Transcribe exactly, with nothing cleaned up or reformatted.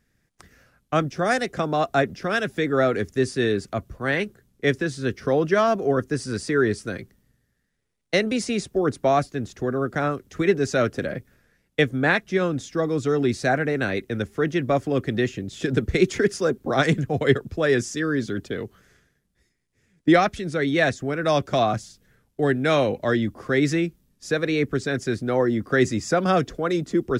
I'm trying to come up, I'm trying to figure out if this is a prank, if this is a troll job, or if this is a serious thing. N B C Sports Boston's Twitter account tweeted this out today. If Mac Jones struggles early Saturday night in the frigid Buffalo conditions, should the Patriots let Brian Hoyer play a series or two? The options are yes, win at all costs, or no, are you crazy? seventy-eight percent says no, are you crazy? Somehow twenty-two percent